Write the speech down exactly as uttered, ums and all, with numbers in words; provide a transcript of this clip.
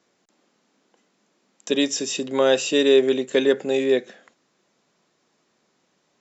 тридцать седьмая серия великолепный век